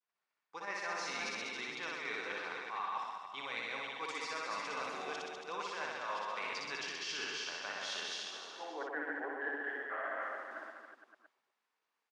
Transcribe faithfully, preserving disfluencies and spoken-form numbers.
不太相信林郑月娥的谈话，因为过去香港政府都是按照北京的指示来办事。中国政府